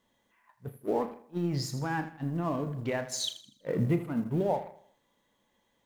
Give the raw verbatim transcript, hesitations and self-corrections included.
The fork is when a node gets a different block